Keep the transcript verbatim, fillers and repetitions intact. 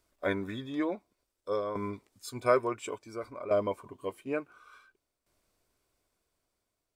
ein Video. Ähm, zum Teil wollte ich auch die Sachen alle einmal fotografieren.